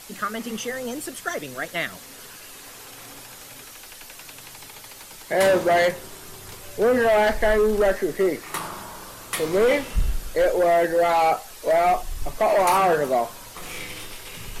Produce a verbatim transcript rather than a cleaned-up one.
commenting, sharing, and subscribing right now. Hey everybody, when's the last time you brushed your teeth? For me, it was, uh, well, a couple of hours ago.